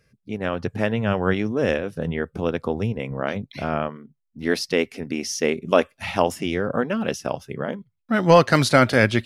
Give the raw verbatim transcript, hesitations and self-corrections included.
you know, depending on where you live and your political leaning, right? Um, your state can be say like healthier or not as healthy, right? Right. Well, it comes down to education.